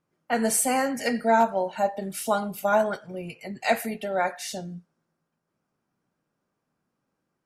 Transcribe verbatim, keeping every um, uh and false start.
and the sand and gravel had been flung violently in every direction.